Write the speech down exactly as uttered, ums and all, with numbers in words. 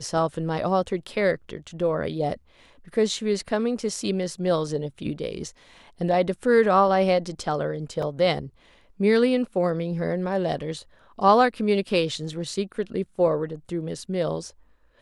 myself in my altered character to Dora yet, because she was coming to see Miss Mills in a few days, and I deferred all I had to tell her until then, merely informing her in my letters. All our communications were secretly forwarded through Miss Mills,